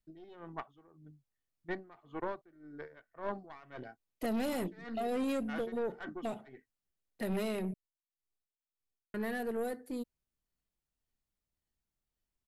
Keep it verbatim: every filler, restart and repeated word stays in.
اللي هي من محظورات من من محظورات الإحرام وعملها تمام. عشان طيب عشان يبقى الحج ط- صحيح. تمام. يعني انا دلوقتي